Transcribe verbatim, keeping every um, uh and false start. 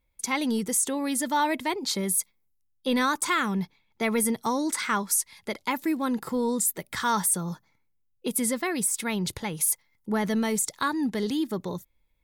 telling you the stories of our adventures. In our town, there is an old house that everyone calls the castle. It is a very strange place where the most unbelievable